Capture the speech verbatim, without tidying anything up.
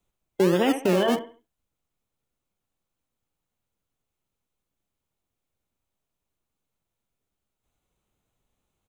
C'est vrai, c'est vrai.